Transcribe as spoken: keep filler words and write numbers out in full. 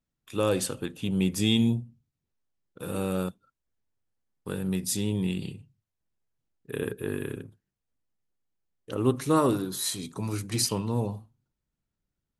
Là, il s'appelle qui? Medine. Euh, ouais, Medine et, euh, euh, il y a l'autre là, euh, c'est- comment j'oublie son nom?